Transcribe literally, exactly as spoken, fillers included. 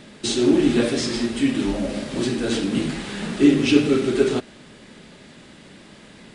Séoul, il a fait ses études aux États-Unis et je peux peut-être